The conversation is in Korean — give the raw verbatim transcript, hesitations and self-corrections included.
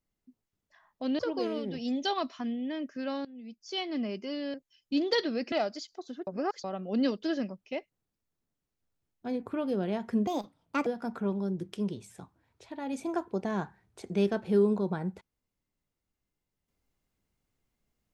어느 쪽으로도 그러게. 인정을 받는 그런 위치에 있는 애들인데도 왜 그래야지 싶었어. 솔직히 말하면. 언니 어떻게 생각해? 아니, 그러게 말이야. 근데 나도 약간 그런 건 느낀 게 있어. 차라리 생각보다 차- 내가 배운 거 많다.